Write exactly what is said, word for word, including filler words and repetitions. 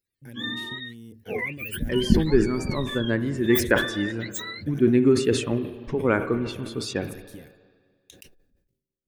Elles sont des instances d'analyse et d'expertise ou de négociation pour la commission sociale.